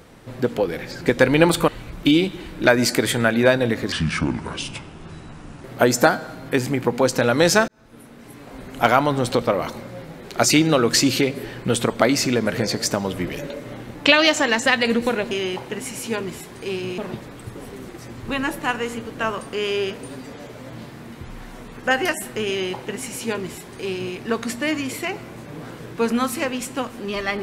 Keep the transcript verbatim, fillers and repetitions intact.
de poderes. Que terminemos con... Y la discrecionalidad en el ejercicio del gasto. Ahí está, es mi propuesta en la mesa. Hagamos nuestro trabajo. Así nos lo exige nuestro país y la emergencia que estamos viviendo. Claudia Salazar, de Grupo eh, Precisiones. Eh, buenas tardes, diputado. Eh, varias eh, precisiones. Eh, lo que usted dice, pues no se ha visto ni el año